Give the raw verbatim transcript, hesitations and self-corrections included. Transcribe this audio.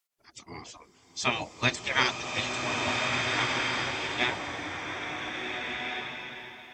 That's awesome. So let's get on the page one. Yeah.